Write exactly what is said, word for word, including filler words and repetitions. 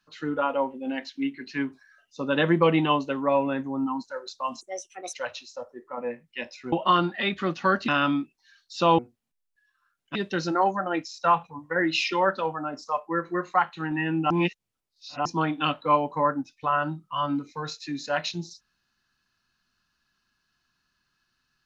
through that over the next week or two, so that everybody knows their role and everyone knows their responsibility for the stretches that they've got to get through. On April thirtieth, um, so there's an overnight stop, a very short overnight stop. We're, we're factoring in that this might not go according to plan on the first two sections.